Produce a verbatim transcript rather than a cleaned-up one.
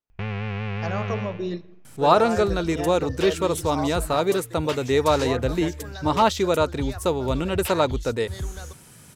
ವಾರಂಗಲ್ನಲ್ಲಿರುವ ರುದ್ರೇಶ್ವರ ಸ್ವಾಮಿಯ ಸಾವಿರ ಸ್ತಂಭದ ದೇವಾಲಯದಲ್ಲಿ ಮಹಾಶಿವರಾತ್ರಿ ಉತ್ಸವವನ್ನು ನಡೆಸಲಾಗುತ್ತದೆ.